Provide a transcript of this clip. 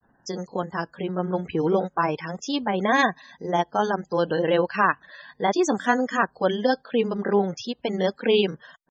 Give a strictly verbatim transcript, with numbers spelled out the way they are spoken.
จึงควรทาครีมบำรุงผิวลงไปทั้งที่ใบหน้าและก็ลำตัวโดยเร็วค่ะและที่สำคัญค่ะควรเลือกครีมบำรุงที่เป็นเนื้อครีม